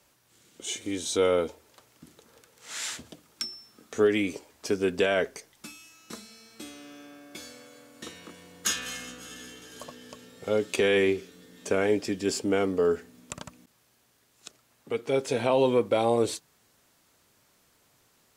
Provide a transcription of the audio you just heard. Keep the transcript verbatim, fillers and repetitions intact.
she's uh, pretty to the deck. Okay, time to dismember. But that's a hell of a balance.